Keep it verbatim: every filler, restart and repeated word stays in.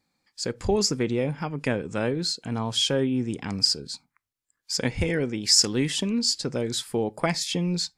So pause the video, have a go at those, and I'll show you the answers. So here are the solutions to those four questions,